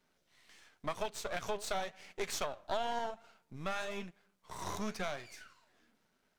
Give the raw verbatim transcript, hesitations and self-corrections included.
Maar God, en God zei, ik zal al mijn goedheid